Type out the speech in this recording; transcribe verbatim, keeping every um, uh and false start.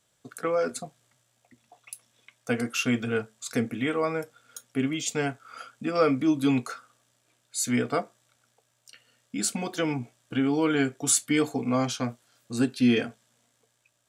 открывается. Так как шейдеры скомпилированы, первичные, делаем билдинг света и смотрим, привело ли к успеху наша затея.